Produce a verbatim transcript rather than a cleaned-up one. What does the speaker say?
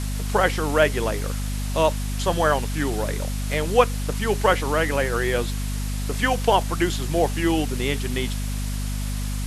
the pressure regulator up somewhere on the fuel rail. And what the fuel pressure regulator is, the fuel pump produces more fuel than the engine needs